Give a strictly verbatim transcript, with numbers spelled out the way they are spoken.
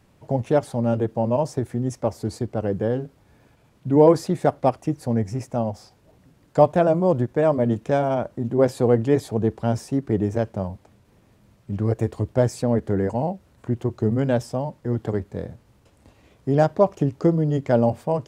conquiert son indépendance et finisse par se séparer d'elle, doit aussi faire partie de son existence. Quant à la mort du père, Malika, il doit se régler sur des principes et des attentes. Il doit être patient et tolérant, plutôt que menaçant et autoritaire. Il importe qu'il communique à l'enfant